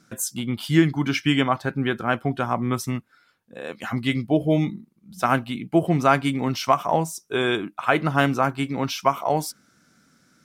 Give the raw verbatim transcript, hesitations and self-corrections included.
jetzt gegen Kiel ein gutes Spiel gemacht, hätten wir drei Punkte haben müssen. Äh, wir haben gegen Bochum, sah, Bochum sah gegen uns schwach aus, äh, Heidenheim sah gegen uns schwach aus.